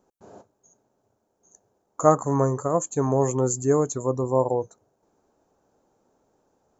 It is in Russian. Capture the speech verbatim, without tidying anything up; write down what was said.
как в майнкрафте можно сделать водоворот